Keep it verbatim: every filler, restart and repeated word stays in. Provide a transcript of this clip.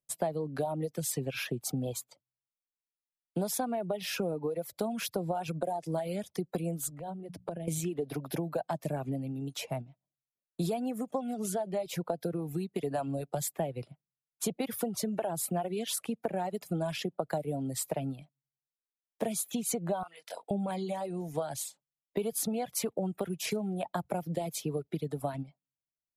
заставил Гамлета совершить месть. Но самое большое горе в том, что ваш брат Лаэрт и принц Гамлет поразили друг друга отравленными мечами. Я не выполнил задачу, которую вы передо мной поставили. Теперь Фонтинбрас Норвежский правит в нашей покоренной стране. Простите Гамлета, умоляю вас. Перед смертью он поручил мне оправдать его перед вами.